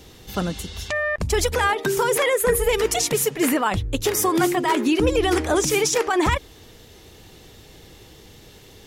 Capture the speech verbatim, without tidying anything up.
Fanatik. Çocuklar, Toys R Us'ın size müthiş bir sürprizi var. Ekim sonuna kadar yirmi liralık alışveriş yapan her